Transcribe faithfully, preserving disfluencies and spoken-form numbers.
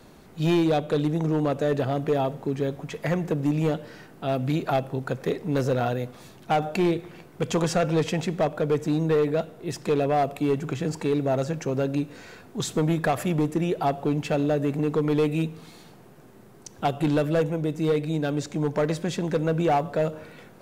ये आपका living room आता है जहाँ पे आपको जो है कुछ अहम तब्दीलियाँ भी आपको करते नज़र आ रहे हैं। आपके बच्चों के साथ रिलेशनशिप आपका बेहतरीन रहेगा। इसके अलावा आपकी एजुकेशन स्केल बारह से चौदह की उसमें भी काफ़ी बेहतरी आपको इंशाल्लाह देखने को मिलेगी। आपकी लव लाइफ में बेहतरी आएगी। इनामी स्कीमों पार्टिसिपेशन करना भी आपका